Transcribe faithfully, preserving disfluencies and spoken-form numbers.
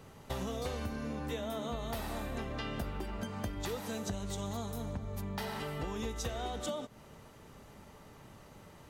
碰掉，就算假装，我也假装。